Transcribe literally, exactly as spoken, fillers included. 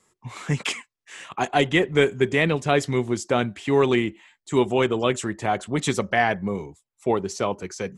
Like, I, I get the, the Daniel Theis move was done purely to avoid the luxury tax, which is a bad move for the Celtics. That